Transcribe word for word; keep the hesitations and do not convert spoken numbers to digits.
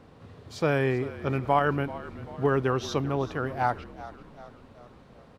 say, an environment where there's some military action.